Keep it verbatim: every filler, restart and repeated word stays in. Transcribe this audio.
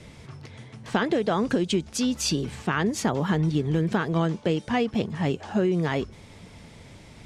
反對黨拒絕支持反仇恨言論法案，被批評係虛偽。